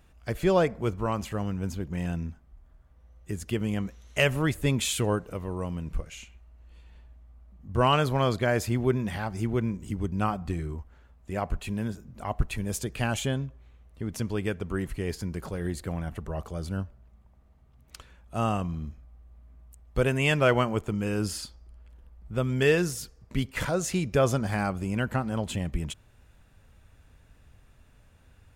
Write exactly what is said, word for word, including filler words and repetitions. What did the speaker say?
I feel like with Braun Strowman, Vince McMahon is giving him everything short of a Roman push. Braun is one of those guys he wouldn't have, he wouldn't, he would not do the opportunistic, opportunistic cash in. He would simply get the briefcase and declare he's going after Brock Lesnar. Um, but in the end, I went with The Miz. The Miz, because he doesn't have the Intercontinental Championship,